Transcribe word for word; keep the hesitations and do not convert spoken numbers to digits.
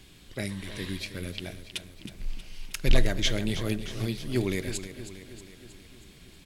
Rengeteg ügyfeled lett. Vagy legalábbis annyi, hogy, hogy jól érezték.